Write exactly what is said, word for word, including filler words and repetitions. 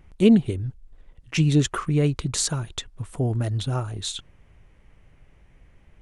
In him, Jesus created sight before men's eyes.